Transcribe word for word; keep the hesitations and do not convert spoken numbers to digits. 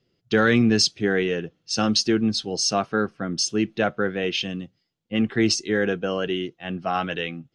During this period, some students will suffer from sleep deprivation, increased irritability, and vomiting.